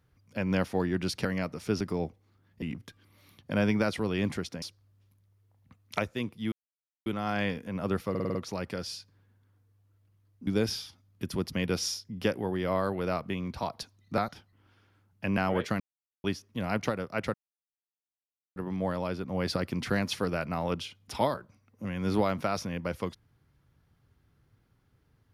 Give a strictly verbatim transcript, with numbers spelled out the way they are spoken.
and therefore you're just carrying out the physical. And I think that's really interesting. I think you and I and other folks like us do this. It's what's made us get where we are without being taught that. And now right. we're trying to, at least, you know, I've tried to, I try to memorialize it in a way so I can transfer that knowledge. It's hard. I mean, this is why I'm fascinated by folks